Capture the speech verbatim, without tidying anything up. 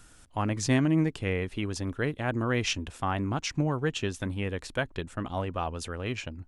On examining the cave, he was in great admiration to find much more riches than he had expected from Ali Baba's relation.